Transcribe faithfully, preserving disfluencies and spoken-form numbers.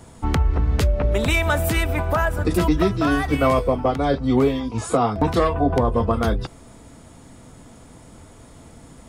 Hiki kijiji kina wapambanaji wengi sana. Wito wangu kwa wapambanaji,